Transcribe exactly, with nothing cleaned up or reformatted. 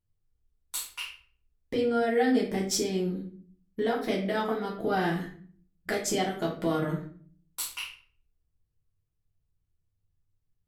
Pingo rangi pa ceng lokke doko makwar ka cito ka poto.